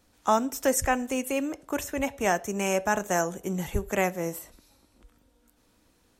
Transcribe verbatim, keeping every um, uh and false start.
Ond does ganddi ddim gwrthwynebiad i neb arddel unrhyw grefydd.